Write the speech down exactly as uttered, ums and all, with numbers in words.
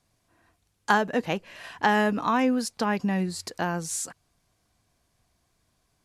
Um, okay. Um, I was diagnosed as